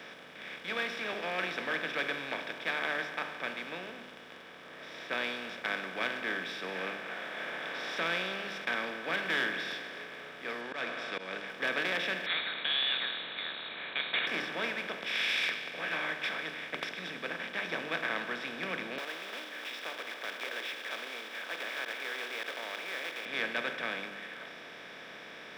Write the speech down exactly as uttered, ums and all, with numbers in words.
You ain't seen how all these Americans drive them motor cars up on the moon? Signs and wonders, soul. Signs and wonders. You're right, soul. Revelation. This is why we got... Shh, what are trying... Excuse me, but that, that young one, Ambrosine, you know the one I mean? She stopped at the front gate like she coming in. I got to hear you later on. Here, I can hear another time.